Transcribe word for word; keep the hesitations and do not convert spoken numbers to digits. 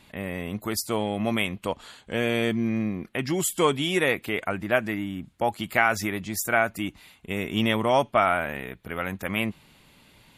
eh, in questo momento. Eh, è giusto dire che al di là dei pochi casi registrati eh, in Europa, eh, prevalentemente